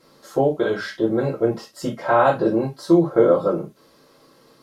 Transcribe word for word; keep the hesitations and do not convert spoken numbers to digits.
Vogelstimmen und Zikaden zuhören.